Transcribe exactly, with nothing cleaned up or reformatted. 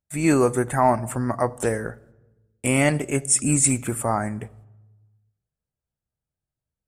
view of the town from up there, and it's easy to find.